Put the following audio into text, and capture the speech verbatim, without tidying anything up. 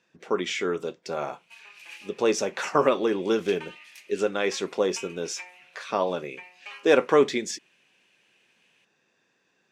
I'm pretty sure that uh, the place I currently live in is a nicer place than this colony. They had a protein...